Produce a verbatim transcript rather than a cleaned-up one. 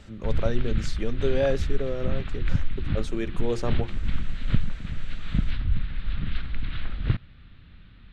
otra dimensión, te voy a decir, ¿verdad? Que te puedan subir cosas,